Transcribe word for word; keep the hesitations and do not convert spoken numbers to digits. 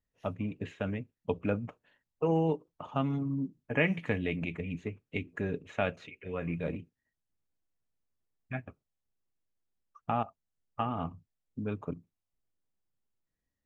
अभी इस समय उपलब्ध, तो हम रेंट कर लेंगे कहीं से एक सात सीटर वाली गाड़ी। है ना? हाँ हाँ, बिल्कुल।